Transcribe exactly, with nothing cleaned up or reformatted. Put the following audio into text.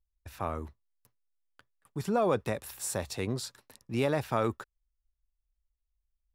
F O. With lower depth settings, the L F O